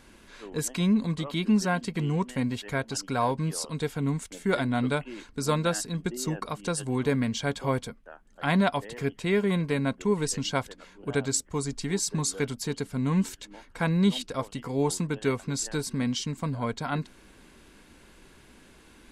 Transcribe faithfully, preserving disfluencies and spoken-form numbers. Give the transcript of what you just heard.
Es ging um die gegenseitige Notwendigkeit des Glaubens und der Vernunft füreinander, besonders in Bezug auf das Wohl der Menschheit heute. Eine auf die Kriterien der Naturwissenschaft oder des Positivismus reduzierte Vernunft kann nicht auf die großen Bedürfnisse des Menschen von heute antworten.